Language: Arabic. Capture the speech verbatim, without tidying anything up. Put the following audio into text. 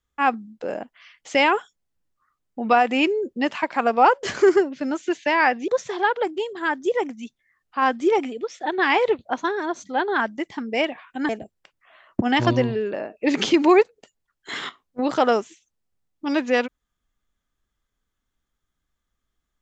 نلعب ساعة، وبعدين نضحك على بعض في نص الساعة دي. بص هلعب لك جيم، هعدي لك دي، هعدي لك دي. بص انا عارف اصلا، انا اصلا انا عديتها امبارح. انا هلعب وناخد اه. ال... الكيبورد وخلاص. ونزل